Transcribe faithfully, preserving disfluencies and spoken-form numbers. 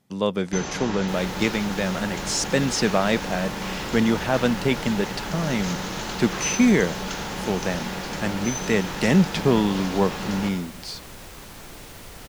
the love of your children by giving them an expensive iPad when you haven't taken the time to care for them and meet their dental work needs.